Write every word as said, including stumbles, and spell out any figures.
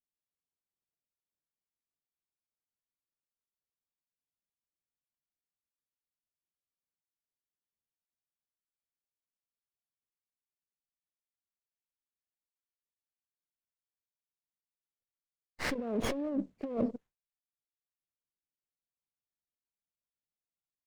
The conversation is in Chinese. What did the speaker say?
是的，其实对。